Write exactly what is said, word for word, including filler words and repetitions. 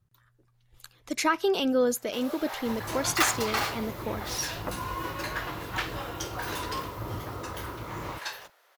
The tracking angle is the angle between the course to steer and the course.